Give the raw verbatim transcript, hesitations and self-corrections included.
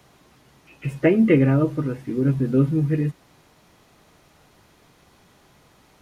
Está integrado por las figuras de dos mujeres.